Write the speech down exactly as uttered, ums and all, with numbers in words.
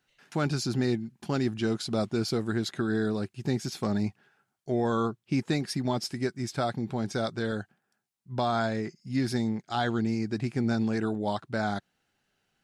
Fuentes has made plenty of jokes about this over his career. Like, he thinks it's funny, or he thinks he wants to get these talking points out there by using irony that he can then later walk back.